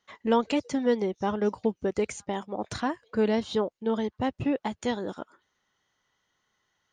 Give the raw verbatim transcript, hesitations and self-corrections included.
L'enquête menée par le groupe d'experts montra que l'avion n'aurait pas pu atterrir.